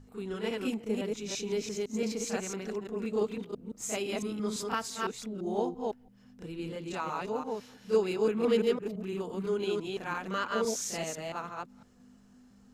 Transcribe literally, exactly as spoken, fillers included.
Qui non è che interagisci necessariamente col pubblico, tu sei in uno spazio tuo privilegiato dove il momento pubblico non entra ma osserva.